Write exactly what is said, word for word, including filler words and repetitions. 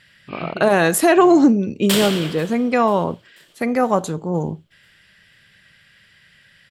아, 네, 새로운 인연이 이제 생겨, 생겨가지고,